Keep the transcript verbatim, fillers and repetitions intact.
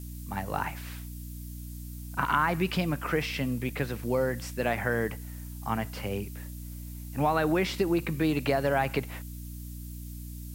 my life. I became a Christian because of words that I heard on a tape. And while I wish that we could be together, I could